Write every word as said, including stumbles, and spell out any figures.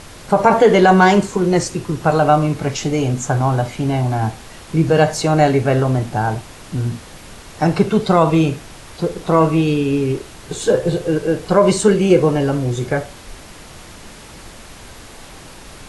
fa parte della mindfulness di cui parlavamo in precedenza, no? Alla fine è una liberazione a livello mentale. Mm. Anche tu trovi, trovi, trovi sollievo nella musica?